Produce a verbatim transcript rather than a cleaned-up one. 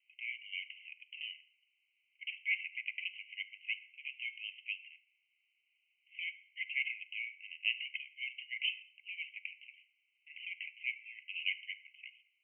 Rotating the dome in an anti-clockwise direction lowers the cutoff, and so cuts out more of the high frequencies.